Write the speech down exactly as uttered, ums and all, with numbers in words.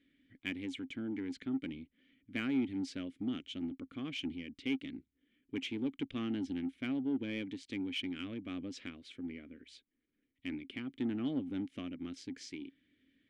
at his return to his company, valued himself much on the precaution he had taken, which he looked upon as an infallible way of distinguishing Ali Baba's house from the others, and the captain and all of them thought it must succeed.